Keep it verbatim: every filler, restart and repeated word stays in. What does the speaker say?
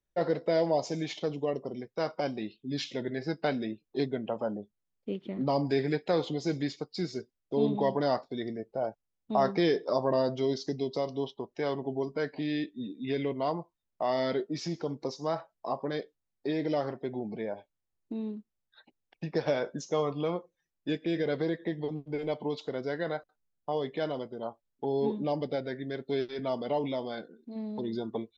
क्या करता है, वहां से लिस्ट का जुगाड़ कर लेता है पहले ही, लिस्ट लगने से पहले ही, एक घंटा पहले ठीक है। नाम देख लेता है उसमें से बीस पच्चीस, तो उनको हम्म। अपने हाथ पे लिख लेता है। हम्म। आके अपना जो इसके दो चार दोस्त होते हैं उनको बोलता है कि ये लो नाम, और इसी कंपस में अपने एक लाख रुपए घूम रहा है। हम्म। ठीक है, इसका मतलब ये क्या करा, फिर एक एक बंदे ने अप्रोच करा जाएगा ना। हाँ भाई क्या नाम है तेरा? वो हम्म। नाम बताया था कि मेरे तो ये नाम है, राहुल नाम है फॉर हम्म। एग्जाम्पल।